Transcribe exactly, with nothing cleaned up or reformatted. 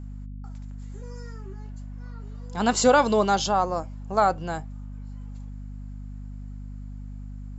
она все равно нажала ладно